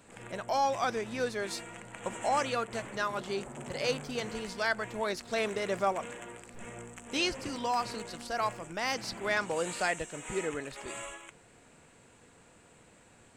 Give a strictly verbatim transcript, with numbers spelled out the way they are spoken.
and all other users of audio technology that A T and T's laboratories claim they developed. These two lawsuits have set off a mad scramble inside the computer industry.